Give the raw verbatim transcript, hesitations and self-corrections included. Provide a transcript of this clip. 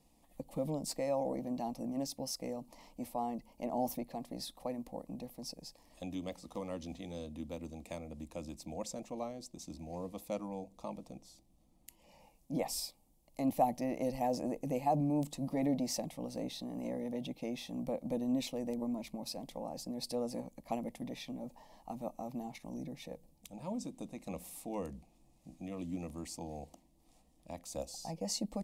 equivalent scale or even down to the municipal scale, you find in all three countries quite important differences. And do Mexico and Argentina do better than Canada because it's more centralized? This is more of a federal competence? Yes. In fact, it, it has, they have moved to greater decentralization in the area of education, but, but initially they were much more centralized, and there still is a, a kind of a tradition of, of, of national leadership. And how is it that they can afford nearly universal access? I guess you put